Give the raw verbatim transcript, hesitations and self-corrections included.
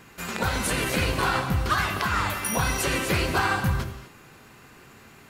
One, two, three, four, high five. One, two, three, four.